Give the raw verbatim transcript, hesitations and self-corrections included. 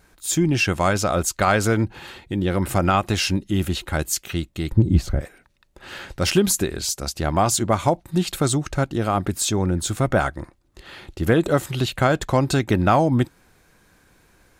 zynischerweise als Geiseln in ihrem fanatischen Ewigkeitskrieg gegen Israel. Das Schlimmste ist, dass die Hamas überhaupt nicht versucht hat, ihre Ambitionen zu verbergen. Die Weltöffentlichkeit konnte genau mit